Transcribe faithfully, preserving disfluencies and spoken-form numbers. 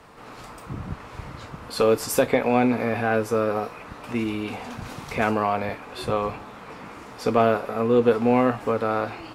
So it's the second one. It has uh, the camera on it, so it's about a, a little bit more, but uh,